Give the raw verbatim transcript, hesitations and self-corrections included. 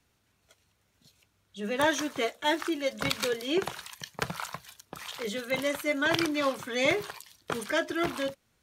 Je vais rajouter un filet d'huile d'olive et je vais laisser mariner au frais pour quatre heures de temps.